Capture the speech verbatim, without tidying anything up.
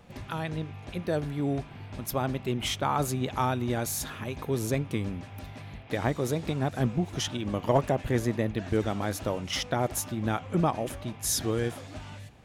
einem Interview, und zwar mit dem Stasi alias Heiko Senking. Der Heiko Senking hat ein Buch geschrieben, Rockerpräsident, Bürgermeister und Staatsdiener, immer auf die zwölf.